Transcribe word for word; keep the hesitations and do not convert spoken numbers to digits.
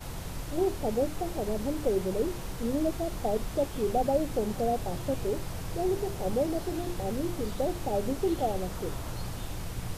এই সমস্যা সমাধান কৰিবলৈ তিনিটা ফাইভ কেইবাবাৰো ফোন কৰাৰ পাছতো তেওঁলোকে সময়মতে পানীৰ ফিল্টাৰ ছাৰ্ভিচিং কৰা নাছিল।